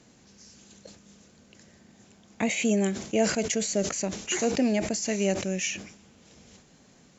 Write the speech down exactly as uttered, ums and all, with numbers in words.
афина я хочу секса что ты мне посоветуешь